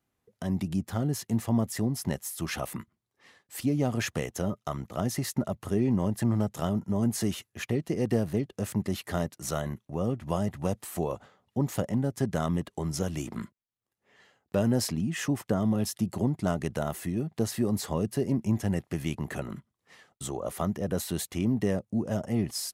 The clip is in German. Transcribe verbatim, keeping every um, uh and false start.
ein digitales Informationsnetz zu schaffen. Vier Jahre später, am dreißigsten April neunzehnhundertdreiundneunzig, stellte er der Weltöffentlichkeit sein World Wide Web vor und veränderte damit unser Leben. Berners-Lee schuf damals die Grundlage dafür, dass wir uns heute im Internet bewegen können. So erfand er das System der U R Ls,